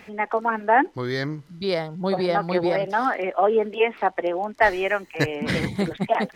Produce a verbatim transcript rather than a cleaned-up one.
¿Cómo andan? Muy bien. Bien, muy bueno, bien, muy bien. Bueno, eh, hoy en día esa pregunta vieron que es crucial.